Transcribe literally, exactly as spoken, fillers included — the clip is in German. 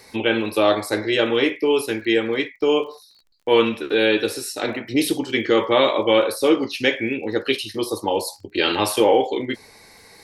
rumrennen und sagen Sangria Mojito, Sangria Mojito. Und äh, das ist angeblich nicht so gut für den Körper, aber es soll gut schmecken und ich habe richtig Lust, das mal auszuprobieren. Hast du auch irgendwie